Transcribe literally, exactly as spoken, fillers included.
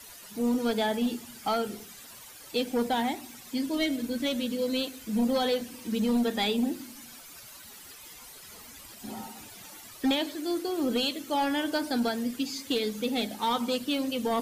पूर्णबाजारी और एक होता है जिसको मैं दूसरे वीडियो में जूडो वाले वीडियो में बताई हूँ। नेक्स्ट दोस्तों रेड कॉर्नर का संबंध किस खेल से है? तो आप देखे होंगे